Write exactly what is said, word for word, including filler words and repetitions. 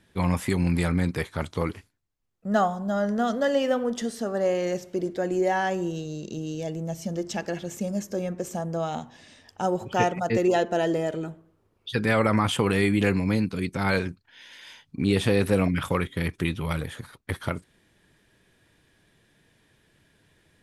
conocido mundialmente, Eckhart Tolle. No, no, no, no he leído mucho sobre espiritualidad y, y alineación de chakras. Recién estoy empezando a, a buscar Se, material para leerlo. se te habla más sobre vivir el momento y tal, y ese es de los mejores que hay espirituales, Eckhart